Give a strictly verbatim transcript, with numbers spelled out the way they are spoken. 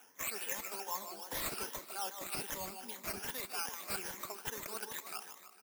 是联合王国十个主要地区中面积最大、人口最多的地方。